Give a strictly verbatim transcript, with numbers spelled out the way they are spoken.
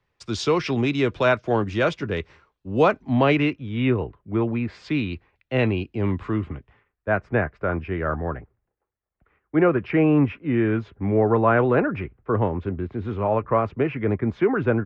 the social media platforms yesterday. What might it yield? Will we see any improvement? That's next on J R Morning. We know that change is more reliable energy for homes and businesses all across Michigan, and Consumers Energy